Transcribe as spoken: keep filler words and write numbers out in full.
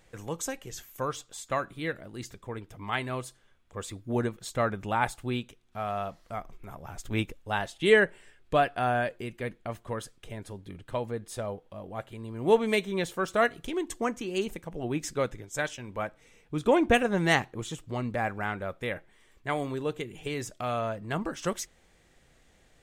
It looks like his first start here, at least according to my notes. Of course, he would have started last week, uh, uh, not last week, last year, but uh, it got, of course, canceled due to COVID. So uh, Joaquin Niemann will be making his first start. He came in twenty-eighth a couple of weeks ago at the concession, but it was going better than that. It was just one bad round out there. Now, when we look at his uh, number of strokes,